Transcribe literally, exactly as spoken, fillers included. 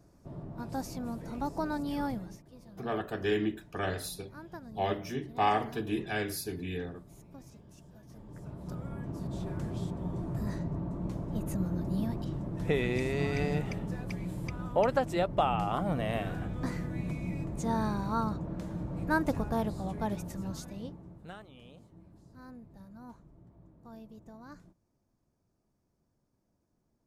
Dall'Academic Press. Oggi parte di Elsevier. Heえ俺たちやっぱ合うね。じゃあなんて答えるか分かる質問していい？何？あんたの恋人は？